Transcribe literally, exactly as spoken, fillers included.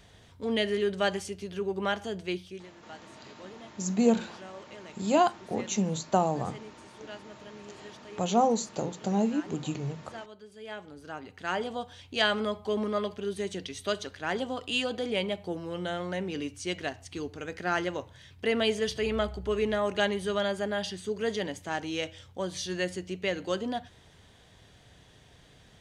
U nedelju dvadeset drugog marta dve hiljade dvadesete. godine Сбер, я очень устала. Пожалуйста, установи будильник. Zavoda za javno zdravlje Kraljevo, javnog komunalnog preduzeća Čistoća Kraljevo i odeljenja komunalne milicije Gradske uprave Kraljevo. Prema izveštajima, kupovina organizovana za naše sugrađane starije od šezdeset pet godina